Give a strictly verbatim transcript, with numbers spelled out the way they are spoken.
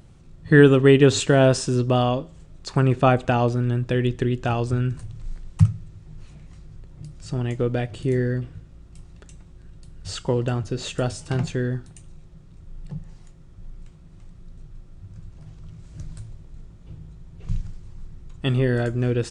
Here the radial stress is about twenty-five thousand and thirty-three thousand. So when I go back here, scroll down to stress tensor, and here I've noticed